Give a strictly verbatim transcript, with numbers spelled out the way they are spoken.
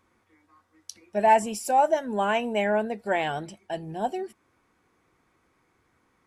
But as he saw them lying there on the ground, another